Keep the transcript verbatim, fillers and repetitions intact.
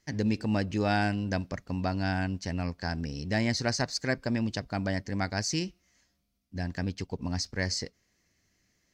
demi kemajuan dan perkembangan channel kami. Dan yang sudah subscribe kami mengucapkan banyak terima kasih dan kami cukup mengapresiasi